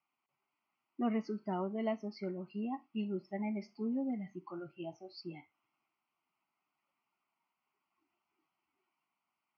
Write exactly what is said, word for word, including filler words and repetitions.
Los resultados de la sociología ilustran el estudio de la psicología social.